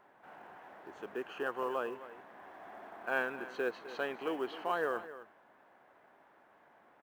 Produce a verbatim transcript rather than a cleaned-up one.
It's a big Chevrolet. And it says Saint Louis Fire.